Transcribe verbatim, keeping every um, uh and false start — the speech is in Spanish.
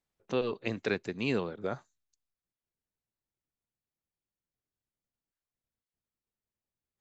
todo entretenido, ¿verdad?